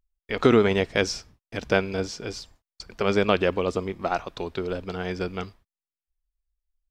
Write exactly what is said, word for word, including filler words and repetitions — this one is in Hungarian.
a körülményekhez érten, ez, ez szerintem azért nagyjából az, ami várható tőle ebben a helyzetben.